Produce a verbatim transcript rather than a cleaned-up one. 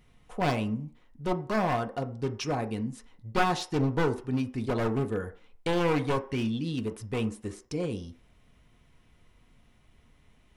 Kwang, the god of the dragons, dashed them both beneath the Yellow River, ere yet they leave its banks this day.